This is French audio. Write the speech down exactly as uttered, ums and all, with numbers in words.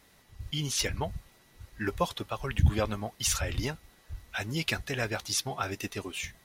Initialement, le porte-parole du gouvernement israélien a nié qu'un tel avertissement avait été reçu.